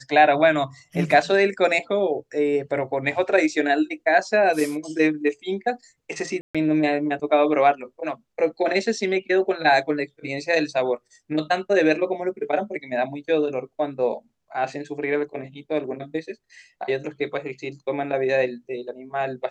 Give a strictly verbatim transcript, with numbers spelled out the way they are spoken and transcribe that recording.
Claro, bueno, el caso del conejo, eh, pero conejo tradicional de casa, de, mu- de, de finca, ese sí también no me ha, me ha tocado probarlo. Bueno, pero con ese sí me quedo con la, con la experiencia del sabor. No tanto de verlo cómo lo preparan, porque me da mucho dolor cuando hacen sufrir al conejito algunas veces. Hay otros que pues sí toman la vida del, del animal